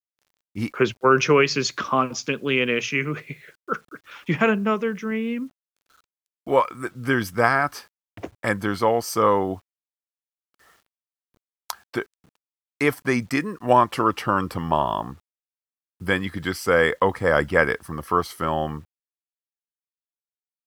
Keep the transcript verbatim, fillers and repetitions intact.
Because word choice is constantly an issue here. You had another dream? Well, th- there's that, and there's also... The, if they didn't want to return to Mom, then you could just say, okay, I get it. From the first film,